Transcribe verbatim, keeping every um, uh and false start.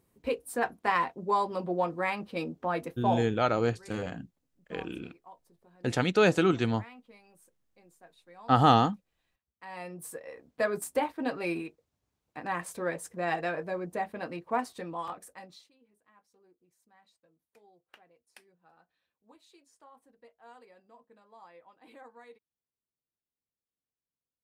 picked up that world number one ranking by default. El árabe este, el, el chamito este, el último. Ajá. And there was definitely an asterisk there. There, there were definitely question marks, and she has absolutely smashed them. Full credit to her. Wish she'd started a bit earlier, not gonna lie, on A R Radio.